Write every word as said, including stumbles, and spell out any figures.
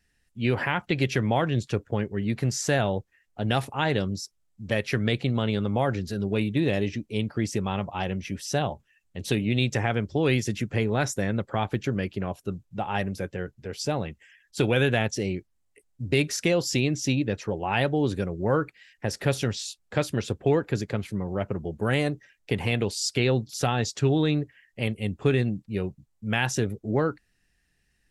you have to get your margins to a point where you can sell enough items that you're making money on the margins. And the way you do that is you increase the amount of items you sell. And so you need to have employees that you pay less than the profit you're making off the, the items that they're they're selling. So whether that's a big scale C N C that's reliable, is going to work, has customer customer support because it comes from a reputable brand, can handle scaled size tooling and and put in, you know, massive work,